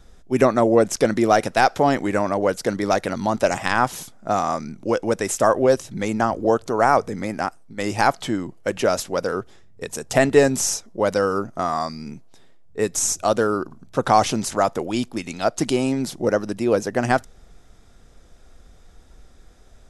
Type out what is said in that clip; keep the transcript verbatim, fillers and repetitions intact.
We don't know what it's going to be like at that point. We don't know what it's going to be like in a month and a half. Um, what, what they start with may not work throughout. They may not may have to adjust, whether it's attendance, whether um, it's other precautions throughout the week leading up to games, whatever the deal is. They're going to have to